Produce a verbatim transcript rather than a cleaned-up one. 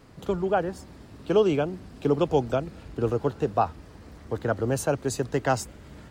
otros lugares que lo digan, que lo propongan, pero el recorte va. Porque la promesa del presidente Kast